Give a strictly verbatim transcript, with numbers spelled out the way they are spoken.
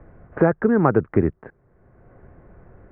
ژٕ ہٮ۪کہٕ مےٚ مدد کٔرِتھ؟